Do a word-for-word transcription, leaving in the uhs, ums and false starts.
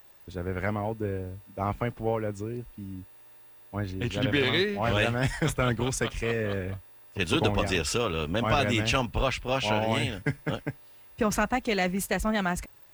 J'avais vraiment hâte de, d'enfin pouvoir le dire. Puis, ouais, j'ai, Es-tu libéré? Vraiment, ouais, ouais. Vraiment, c'était un gros secret. Euh, c'est dur de ne pas dire ça, là. Même ouais, pas à des chums proches, proches, ouais, rien. Ouais. Puis on s'entend que la visitation Yamaska